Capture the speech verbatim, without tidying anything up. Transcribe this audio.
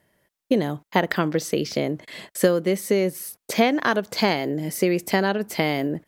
you know, had a conversation. So this is ten out of ten, series ten out of ten.